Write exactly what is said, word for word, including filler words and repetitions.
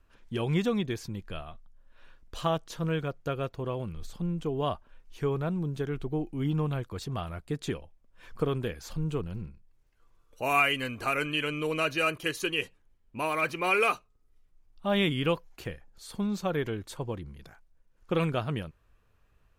영의정이 됐으니까 파천을 갔다가 돌아온 선조와 현안 문제를 두고 의논할 것이 많았겠지요. 그런데 선조는 과인은 다른 일은 논하지 않겠으니 말하지 말라. 아예 이렇게 손사래를 쳐버립니다. 그런가 하면